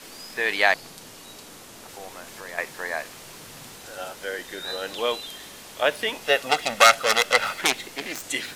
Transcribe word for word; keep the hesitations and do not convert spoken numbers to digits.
thirty-eight. Former three eight three eight. Ah, very good run. Well, I think that looking back on it, I mean, it is different.